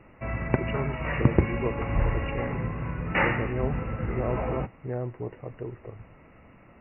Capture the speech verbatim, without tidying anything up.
Początek sprawiedliwości poleciałem. Będę miał za okno, miałem półotwarte usta.